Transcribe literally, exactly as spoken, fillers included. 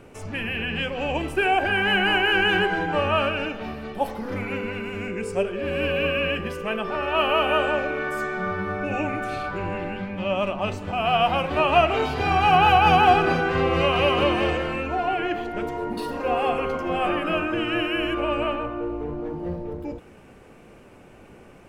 Wir uns der Himmel, doch größer ist mein Herz und schöner als Perlen und Sterne leuchtet und strahlt deine Liebe.